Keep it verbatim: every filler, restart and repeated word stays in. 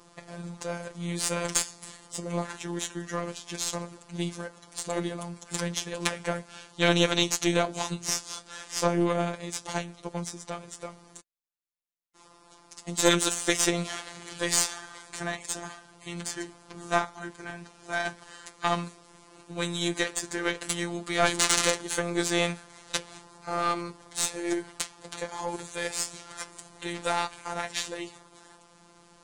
And uh, use uh, something like a jewelry screwdriver to just sort of lever it slowly along, and eventually it'll let go. You only ever need to do that once, so uh, it's a pain, but once it's done, it's done. In terms of fitting this connector into that open end there, um, when you get to do it, you will be able to get your fingers in um, to get hold of this, do that, and actually